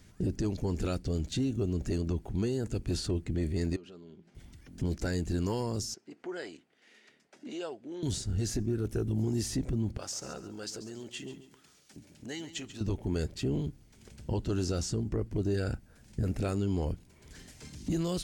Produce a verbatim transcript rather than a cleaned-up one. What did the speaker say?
eu tenho um contrato antigo, eu não tenho documento, a pessoa que me vendeu já não não está entre nós, e por aí. E alguns receberam até do município no passado, mas também não tinham nenhum tipo de documento, tinham autorização para poder a, entrar no imóvel. E nós